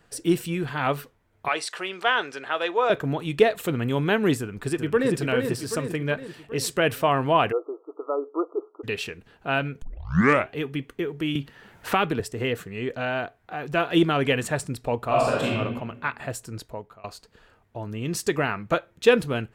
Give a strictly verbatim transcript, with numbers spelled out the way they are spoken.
if you have ice cream vans and how they work and what you get from them and your memories of them, because it'd be brilliant to know if this is something that is spread far and wide or if it's just a very British tradition. Um, it would be it would be fabulous to hear from you. Uh, uh, that email again is hestonspodcast at gmail dot com and at hestonspodcast on the Instagram. But gentlemen,